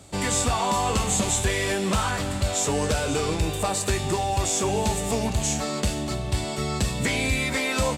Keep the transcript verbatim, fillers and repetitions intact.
Slalom som Stenmark, så där lugnt fast det går så fort.